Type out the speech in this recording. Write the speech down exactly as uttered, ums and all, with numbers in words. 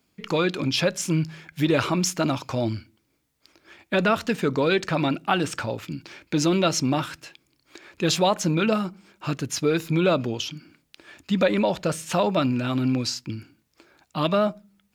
Gold und Schätzen wie der Hamster nach Korn. Er dachte, für Gold kann man alles kaufen, besonders Macht. Der schwarze Müller hatte zwölf Müllerburschen, die bei ihm auch das Zaubern lernen mussten. Aber